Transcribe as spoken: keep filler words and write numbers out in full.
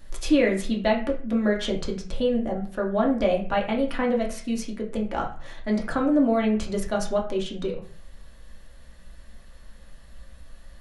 With tears, he begged the merchant to detain them for one day by any kind of excuse he could think of, and to come in the morning to discuss what they should do.